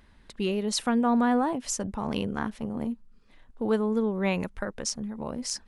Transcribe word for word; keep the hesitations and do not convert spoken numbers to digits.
"To be Ada's friend all my life," said Pauline laughingly, but with a little ring of purpose in her voice.